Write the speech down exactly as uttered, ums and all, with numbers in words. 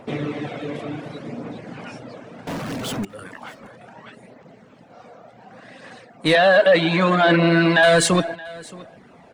بسم الله الرحمن الرحيم. يا أيها الناس